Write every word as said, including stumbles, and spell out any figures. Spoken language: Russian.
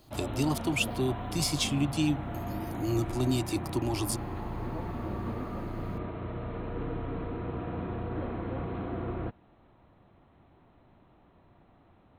Дело в том, что тысячи людей на планете, кто может...